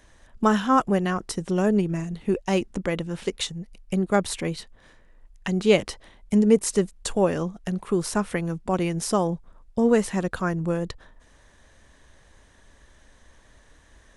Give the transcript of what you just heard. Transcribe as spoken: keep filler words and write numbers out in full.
My heart went out to the lonely man who ate the bread of affliction in Grub Street, and yet, in the midst of toil and cruel suffering of body and soul, always had a kind word,